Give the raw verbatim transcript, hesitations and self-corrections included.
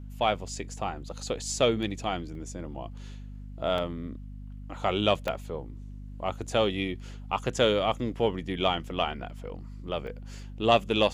five or six times. Like I saw it so many times in the cinema. Um, like I love that film. I could tell you, I could tell you, I can probably do line for line that film. Love it. Love the Lost